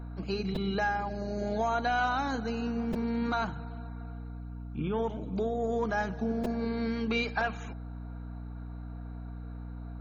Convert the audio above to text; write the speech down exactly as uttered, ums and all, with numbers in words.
إلا ولا ذمة يرضونكم بأفواههم